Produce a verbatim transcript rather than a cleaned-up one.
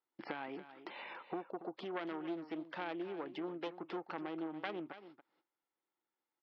Zai, huku kukiwa na ulinzi mkali, wajumbe kutoka maeneo mbalimbali